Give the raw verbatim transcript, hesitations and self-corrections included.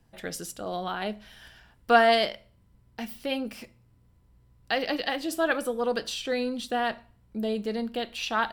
actress is still alive. But I think I, I, I just thought it was a little bit strange that they didn't get shot